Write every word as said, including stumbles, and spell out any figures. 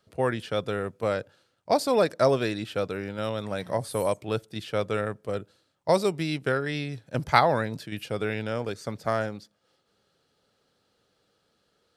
support each other, but also like elevate each other, you know, and like also uplift each other, but also be very empowering to each other, you know, like sometimes